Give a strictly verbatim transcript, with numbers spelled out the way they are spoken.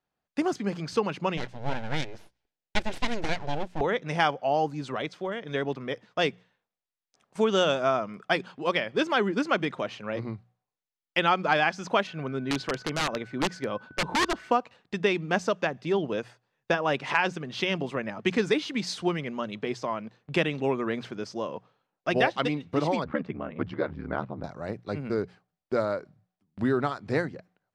They must be making so much money for Lord of the Rings. If they're spending that little for it, and they have all these rights for it, and they're able to make like for the um, like okay, this is my this is my big question, right? Mm-hmm. And I'm, I asked this question when the news first came out, like a few weeks ago. But who the fuck did they mess up that deal with that like has them in shambles right now? Because they should be swimming in money based on getting Lord of the Rings for this low. Like well, that's I mean, they, but they hold on, printing money. But you got to do the math on that, right? Like mm-hmm. the the we are not there yet.